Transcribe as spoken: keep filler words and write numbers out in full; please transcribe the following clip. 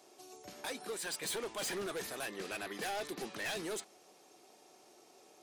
Hay cosas que solo pasan una vez al año. La Navidad, tu cumpleaños...